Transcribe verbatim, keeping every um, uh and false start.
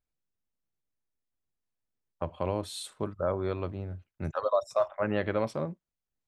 طب خلاص، فل أوي، يلا بينا نتقابل على الساعة تمانية كده مثلا.